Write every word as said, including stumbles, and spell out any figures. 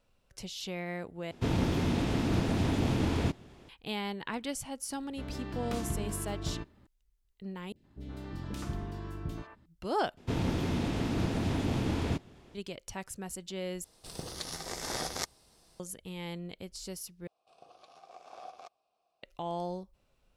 to share with. And I've just had so many people say such nice book. To get text messages, and it's just really all